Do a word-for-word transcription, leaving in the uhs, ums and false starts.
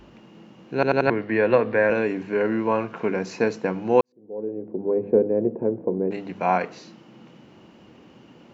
Life would be a lot better if everyone could access their most important information anytime from any device.